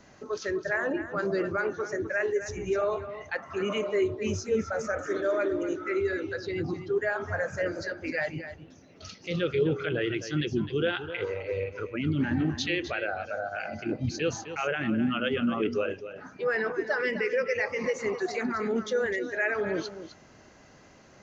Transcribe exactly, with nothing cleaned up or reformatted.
Central, cuando el Banco Central decidió adquirir este edificio y pasárselo al Ministerio de Educación y Cultura para hacer el Museo Figari. Es lo que busca la Dirección de Cultura, eh, proponiendo una noche para, para que los museos abran en un horario no habitual. Y bueno, justamente creo que la gente se entusiasma mucho en entrar a un museo.